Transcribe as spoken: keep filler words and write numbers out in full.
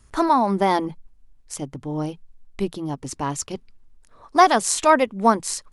"Come on, then," said the boy, picking up his basket. "Let us start at once.